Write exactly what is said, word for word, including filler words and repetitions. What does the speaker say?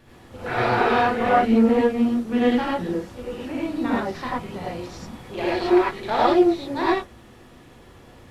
Uh, you mean really fabulous? It was really nice, happy days. Yes, I'm happy times and that.